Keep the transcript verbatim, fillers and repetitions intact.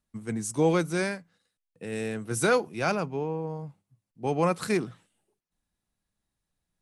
ונסגור את זה, וזהו, יאללה, בוא, בוא, בוא נתחיל.